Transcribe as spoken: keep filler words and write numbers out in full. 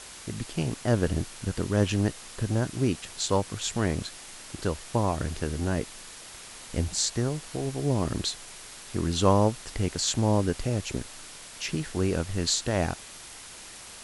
it became evident that the regiment could not reach Sulphur Springs until far into the night, and still full of alarms, he resolved to take a small detachment, chiefly of his staff,